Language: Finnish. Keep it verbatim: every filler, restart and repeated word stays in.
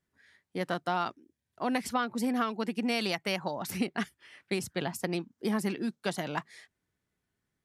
ja tota, onneksi vaan, kun siinähän on kuitenkin neljä tehoa siinä vispilässä, niin ihan sillä ykkösellä